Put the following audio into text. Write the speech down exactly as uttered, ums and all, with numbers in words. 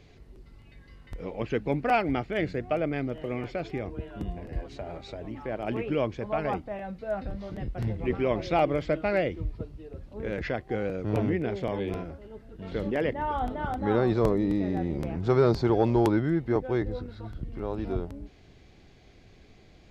On se comprend, mais enfin, c'est pas la même prononciation. Euh, ça, ça diffère. À Luc-Long, c'est pareil. Luc-Long, Sabre, c'est pareil. Euh, chaque euh, mmh. commune a son, euh, son dialecte. Non, non, non. Mais là, ils ont, ils, vous avez dansé le rondeau au début, et puis après, qu'est-ce que tu leur dis de...